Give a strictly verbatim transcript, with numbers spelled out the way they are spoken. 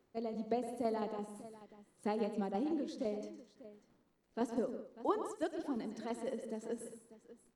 Die Bestseller, das sei jetzt mal dahingestellt. Was für uns wirklich von Interesse ist, das ist